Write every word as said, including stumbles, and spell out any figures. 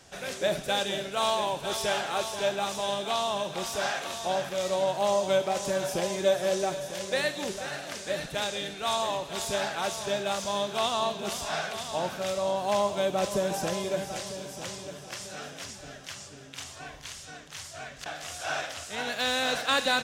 بهترین راه حسین از دلم آقا حسین آخر و عاقبت سیر اله بگو بهترین راه حسین از دلم آقا حسین آخر و عاقبت سیر این از ادب